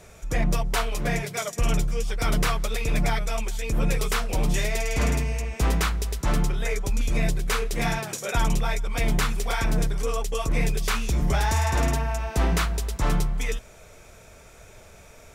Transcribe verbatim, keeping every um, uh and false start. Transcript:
Back up on my bag, got a front of kush, I got a trampoline, I got gun machine for niggas who want jazz. But label me as the good guy, but I'm like the main reason why the club buck and the cheese ride.